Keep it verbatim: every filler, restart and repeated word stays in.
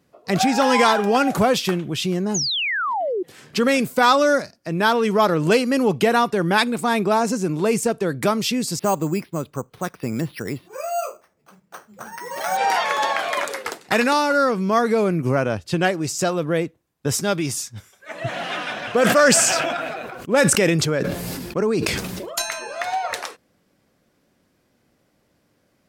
And she's only got one question. Was she in that? Jermaine Fowler and Natalie Rotter-Lateman will get out their magnifying glasses and lace up their gumshoes to solve the week's most perplexing mysteries. And in honor of Margot and Greta, tonight we celebrate the Snubbies. But first, let's get into it. What a week.